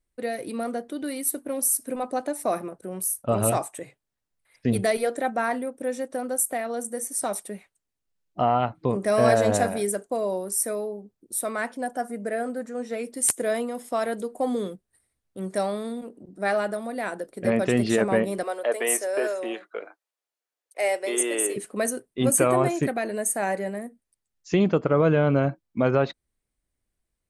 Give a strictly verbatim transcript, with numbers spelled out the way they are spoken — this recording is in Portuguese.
e manda tudo isso para um, para uma plataforma, para um, para um Aham, software. E sim. daí eu trabalho projetando as telas desse software. Ah, pô, Então a gente é. avisa, pô, seu, sua máquina tá vibrando de um jeito estranho, fora do comum. Então vai lá dar uma olhada, porque daí Eu pode ter que entendi, é chamar bem, alguém da é bem manutenção. específico. É bem E específico. Mas o- você então, também assim, trabalha nessa área, né? sim, tô trabalhando, né? Mas acho